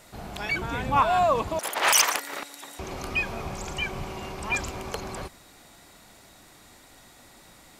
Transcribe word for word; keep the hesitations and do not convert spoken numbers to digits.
เก่งว่ะ